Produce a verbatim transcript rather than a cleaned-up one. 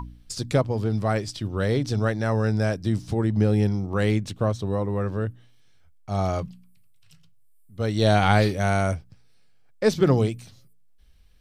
a couple of invites to raids, and right now we're in that do forty million raids across the world or whatever. Uh, but yeah, I uh, it's been a week.